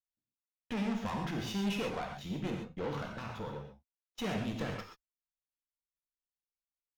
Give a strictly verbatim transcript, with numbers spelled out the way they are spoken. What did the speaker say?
对于防治心血管疾病有很大作用，建议在